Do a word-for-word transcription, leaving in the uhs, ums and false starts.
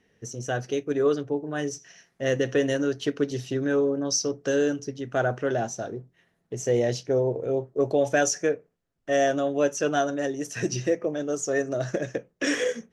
assim, sabe? Fiquei curioso um pouco, mas é, dependendo do tipo de filme, eu não sou tanto de parar pra olhar, sabe? Esse aí, acho que eu, eu, eu confesso que é, não vou adicionar na minha lista de recomendações, não.